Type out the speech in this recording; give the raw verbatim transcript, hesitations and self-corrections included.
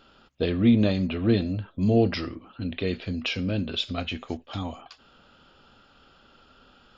They renamed Rin Mordru and gave him tremendous magical power.